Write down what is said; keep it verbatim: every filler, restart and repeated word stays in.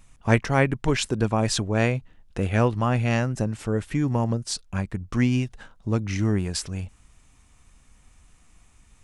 I tried to push the device away. They held my hands, and for a few moments I could breathe luxuriously.